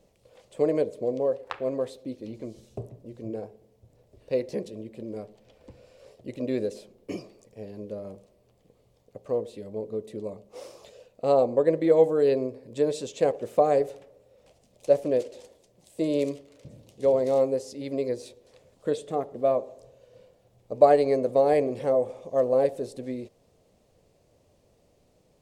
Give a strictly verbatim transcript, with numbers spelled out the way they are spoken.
twenty minutes, one more one more speaker. You can you can uh, pay attention. You can uh, you can do this, and uh, I promise you I won't go too long. Um, we're going to be over in Genesis chapter five. Definite theme going on this evening as Chris talked about abiding in the vine and how our life is to be